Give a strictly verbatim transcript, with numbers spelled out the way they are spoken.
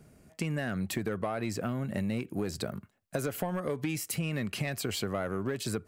them to their body's own innate wisdom. As a former obese teen and cancer survivor, Rich is a